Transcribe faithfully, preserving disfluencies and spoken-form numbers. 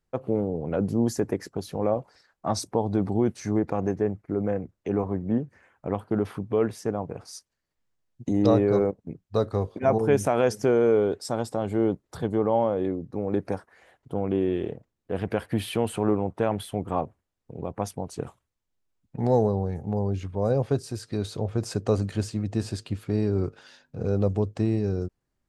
ça qu'on on a d'où cette expression-là, un sport de brut joué par des gentlemen et le rugby, alors que le football, c'est l'inverse. Et D'accord, euh, d'accord. mais après, Bon, ça reste, euh, ça reste un jeu très violent et dont les, per- dont les, les répercussions sur le long terme sont graves. On va pas se mentir. moi, ouais, ouais, moi, ouais, je vois. Et en fait, c'est ce que, en fait, cette agressivité, c'est ce qui fait euh, euh, la beauté. euh,